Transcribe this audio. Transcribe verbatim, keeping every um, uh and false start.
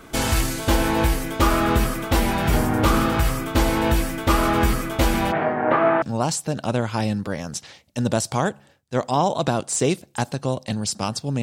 Less than other high-end brands. And the best part? They're all about safe, ethical, and responsible